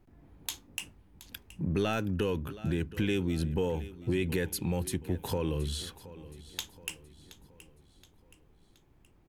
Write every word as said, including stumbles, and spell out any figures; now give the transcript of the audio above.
Black dog dey play with ball wey get multiple colors.